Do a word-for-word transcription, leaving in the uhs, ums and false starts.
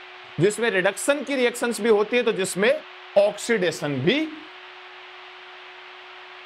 जिसमें रिडक्शन की रिएक्शंस भी होती है तो जिसमें ऑक्सीडेशन भी